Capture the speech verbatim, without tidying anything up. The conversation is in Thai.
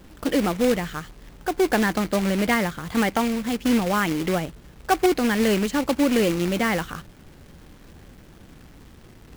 คนอื่นมาพูดอะค่ะก็พูดกับนาตรงๆเลยไม่ได้หรอคะทำไมต้องให้พี่มาว่าอย่างนี้ด้วยก็พูดตรงนั้นเลยไม่ชอบก็พูดเลยอย่างนี้ไม่ได้หรอคะ